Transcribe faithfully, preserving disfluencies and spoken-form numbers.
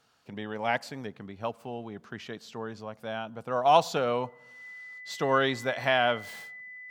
can be relaxing, they can be helpful. We appreciate stories like that. But there are also stories that have